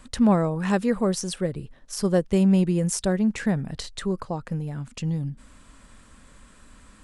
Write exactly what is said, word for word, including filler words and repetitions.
Tomorrow, have your horses ready, so that they may be in starting trim at two o'clock in the afternoon.